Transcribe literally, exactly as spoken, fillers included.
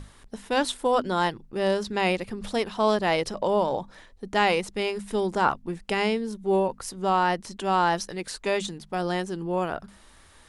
The first fortnight was made a complete holiday to all, the days being filled up with games, walks, rides, drives, and excursions by land and water.